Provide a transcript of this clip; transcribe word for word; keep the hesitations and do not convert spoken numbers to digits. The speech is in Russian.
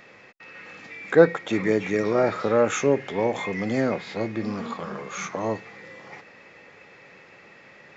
как у тебя дела? Хорошо плохо мне особенно хорошо